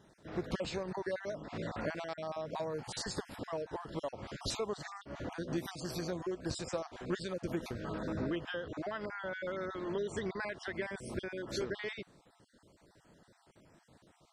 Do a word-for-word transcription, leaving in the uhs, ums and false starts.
with pressure on Bulgaria, and uh, our system well, worked well. Serve was good, the defensive system good, this is a reason of the victory. With uh, one uh, losing match against uh, today,